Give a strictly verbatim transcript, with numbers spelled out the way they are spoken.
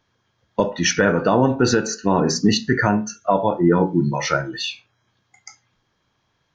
Ob die Sperre dauernd besetzt war, ist nicht bekannt, aber eher unwahrscheinlich.